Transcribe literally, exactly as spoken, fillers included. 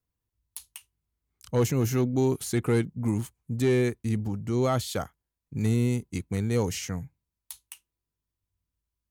Ọ̀ṣun-Òṣogbo Sacred Grove jẹ́ ibùdó àṣà ní ìpínlẹ̀ Ọ̀ṣun.